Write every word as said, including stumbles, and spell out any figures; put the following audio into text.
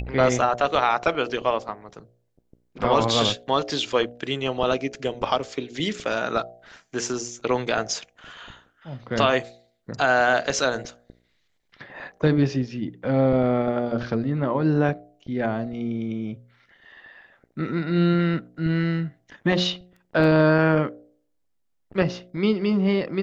بس اوكي. اعتقد هعتبر دي غلط عامة. انت ما اه قلتش غلط. ما قلتش فايبرينيوم ولا جيت جنب حرف الفي، فلا. This is wrong answer. اوكي. طيب، آه اسأل انت. طيب يا سيدي، آه خليني اقول لك يعني. م- م- م- ماشي. آه ماشي. مين مين هي